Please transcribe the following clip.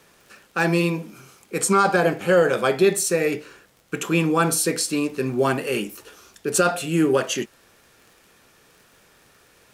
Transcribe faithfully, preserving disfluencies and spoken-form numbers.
I mean, it's not that imperative. I did say between one sixteenth and one eighth. It's up to you what you